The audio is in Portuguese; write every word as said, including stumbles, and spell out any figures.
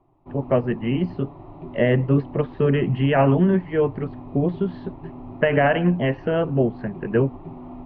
por causa disso, é dos professores, de alunos de outros cursos pegarem essa bolsa, entendeu?